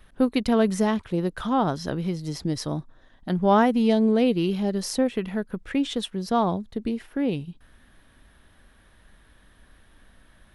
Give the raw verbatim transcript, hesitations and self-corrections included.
who could tell exactly the cause of his dismissal, and why the young lady had asserted her capricious resolve to be free.